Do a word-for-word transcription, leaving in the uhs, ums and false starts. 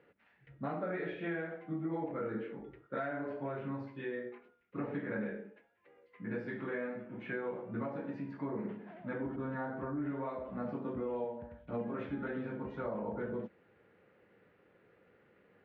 Mám tady ještě tu druhou perličku, která je od společnosti Profikredit, kde si klient půjčil dvacet tisíc korun. Nebudu to nějak prodlužovat, na co to bylo, proč ty peníze potřeboval. Opět